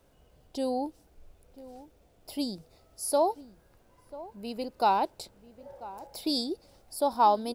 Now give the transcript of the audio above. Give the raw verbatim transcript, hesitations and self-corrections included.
two, three. So we will cut three. So how many